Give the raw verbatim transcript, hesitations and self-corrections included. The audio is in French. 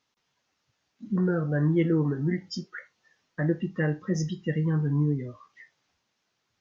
Il meurt d'un myélome multiple à l'hôpital presbytérien de New York.